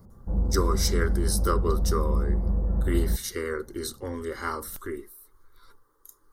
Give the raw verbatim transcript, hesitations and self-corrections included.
Joy shared is double joy, grief shared is only half grief.